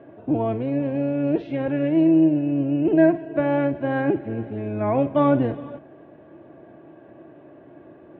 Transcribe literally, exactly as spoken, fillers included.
ومن شر النفاثات في العقد